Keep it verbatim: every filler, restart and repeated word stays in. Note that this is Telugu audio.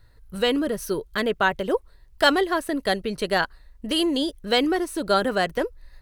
వెన్మురసు అనే పాటలో కమల్ హాసన్ కనిపించగా, దీన్ని వెన్మరస్సు గౌరవార్థం